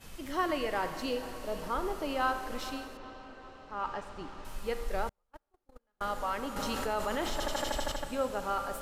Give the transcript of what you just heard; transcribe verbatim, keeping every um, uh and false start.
मेघालयराज्ये प्रधानतया कृषिः अस्ति, यत्र महत्त्वपूर्णः वाणिज्यिकवनशोधोद्योगः अस्ति।